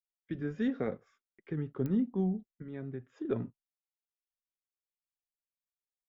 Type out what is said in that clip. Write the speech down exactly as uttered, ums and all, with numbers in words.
Vi deziras, ke mi konigu mian decidon?